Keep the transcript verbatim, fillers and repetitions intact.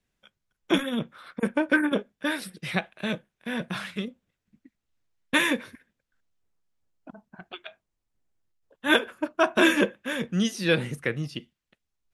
いや、あれにじじゃないですか、にじ。